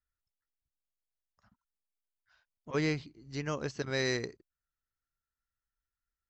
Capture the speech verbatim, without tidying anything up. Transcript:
Oye, Gino, este me,